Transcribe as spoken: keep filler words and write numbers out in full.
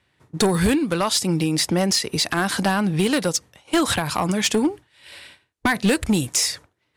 door hun belastingdienst mensen is aangedaan, willen dat heel graag anders doen. Maar het lukt niet.